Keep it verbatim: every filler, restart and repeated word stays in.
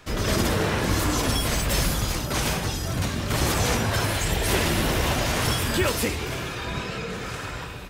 Guilty!